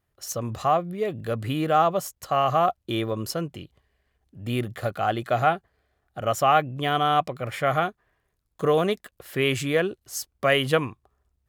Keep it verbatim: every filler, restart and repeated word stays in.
सम्भाव्यगभीरावस्थाः एवं सन्ति दीर्घकालिकः रसाज्ञानापकर्षः, chronic facial spasm